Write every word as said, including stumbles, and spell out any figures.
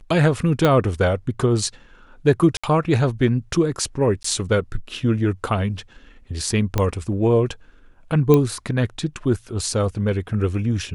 I have no doubt of that, because there could hardly have been two exploits of that peculiar kind in the same part of the world, and both connected with a South American revolution.